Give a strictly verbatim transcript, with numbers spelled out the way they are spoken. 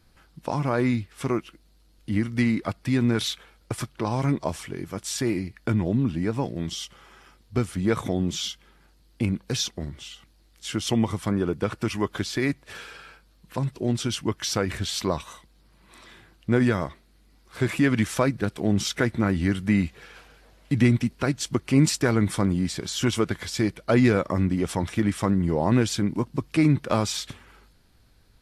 waar hy vir hierdie Atheners 'n verklaring aflê wat sê, in hom lewe ons, beweeg ons en is ons. So sommige van julle digters ook gesê het, want ons is ook sy geslag. Nou ja, gegee die feit dat ons kyk na hierdie identiteitsbekendstelling van Jesus, soos wat ek gesê het, eie aan die evangelie van Johannes en ook bekend as